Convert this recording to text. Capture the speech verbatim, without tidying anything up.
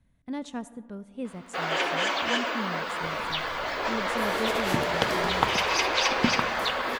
and I trust that both His Excellency and Queen Excellency will observe the order.